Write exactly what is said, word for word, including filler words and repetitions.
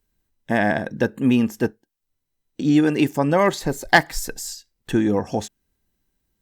Uh, that means that even if a nurse has access to your hospital,